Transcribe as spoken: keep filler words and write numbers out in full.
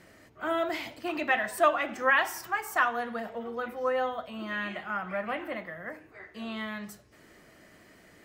Um, it can get better. So I dressed my salad with olive oil and um, red wine vinegar, and